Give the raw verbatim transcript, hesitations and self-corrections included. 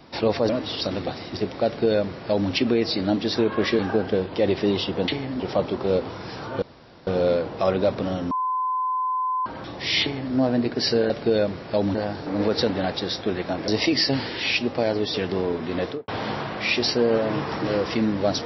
S-au fost și s-a întâmplat. Este păcat că au muncit băieții, n-am ce să reproșez în contră, chiar e fericit pentru faptul că uh, au legat până în și nu avem decât să că au învățăm din acest tur de campionat fixă și după aia ați văzut cele două din retur și să fim, v-am spus,